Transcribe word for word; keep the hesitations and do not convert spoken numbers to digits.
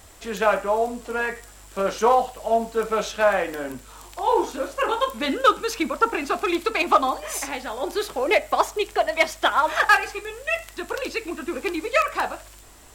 uit de omtrek verzocht om te verschijnen. Oh, zuster, wat opwindend. Misschien wordt de prins wat verliefd op een van ons. Hij zal onze schoonheid vast niet kunnen weerstaan. Er is geen minuut te verliezen. Ik moet natuurlijk een nieuwe jurk hebben.